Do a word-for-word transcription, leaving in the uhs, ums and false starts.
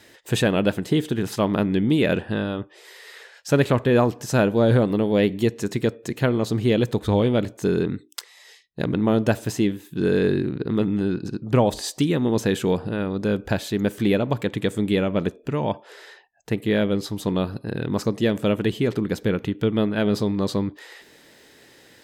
förtjänar definitivt att lyftas fram ännu mer. Sen är det klart, det är alltid så här, vad är hönan och vad är ägget? Jag tycker att Carolina som helhet också har en väldigt ja, men man har en defensiv men, bra system om man säger så, och det Percy med flera backar tycker jag fungerar väldigt bra. Jag tänker även som sådana, man ska inte jämföra för det är helt olika spelartyper, men även sådana som